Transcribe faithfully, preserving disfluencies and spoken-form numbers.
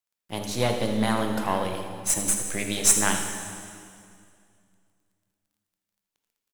and he had been melancholy since the previous night.